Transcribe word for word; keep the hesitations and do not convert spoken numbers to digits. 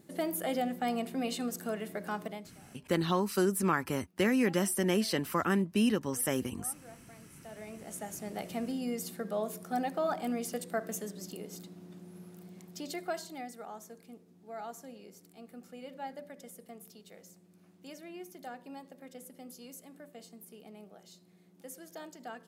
Participants' identifying information was coded for confidentiality. Then Whole Foods Market. They're your destination for unbeatable savings. Reference stuttering assessment that can be used for both clinical and research purposes was used. Teacher questionnaires were also con- were also used and completed by the participants' teachers. These were used to document the participants' use and proficiency in English. This was done to document